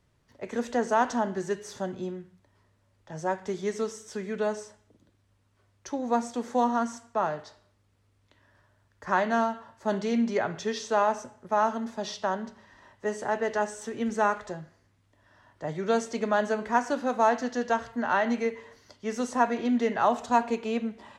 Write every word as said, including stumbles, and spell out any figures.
ergriff der Satan Besitz von ihm. Da sagte Jesus zu Judas: Tu, was du vorhast, bald. Keiner von denen, die am Tisch saß, waren, verstand, weshalb er das zu ihm sagte. Da Judas die gemeinsame Kasse verwaltete, dachten einige, Jesus habe ihm den Auftrag gegeben,